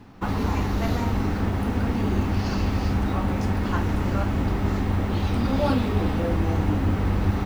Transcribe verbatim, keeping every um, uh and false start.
แรกๆก็ดีพอไปสักพักก็ก็วนอยู่เดิม